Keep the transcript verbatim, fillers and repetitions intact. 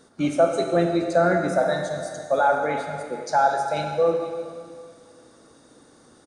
He subsequently turned his attentions to collaborations with Charles Steinberg.